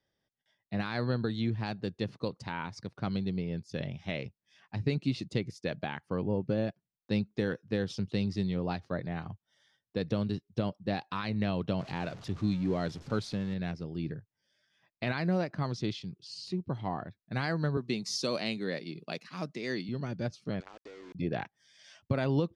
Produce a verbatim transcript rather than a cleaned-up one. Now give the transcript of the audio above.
And I remember you had the difficult task of coming to me and saying, hey, I think you should take a step back for a little bit. Think there there's some things in your life right now that don't don't that I know don't add up to who you are as a person and as a leader. And I know that conversation was super hard. And I remember being so angry at you. Like, how dare you? You're my best friend. How dare you do that? But I look